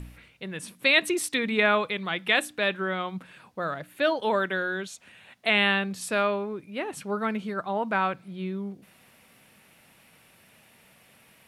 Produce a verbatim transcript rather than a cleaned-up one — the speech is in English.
in this fancy studio in my guest bedroom where I fill orders. And so, yes, we're going to hear all about you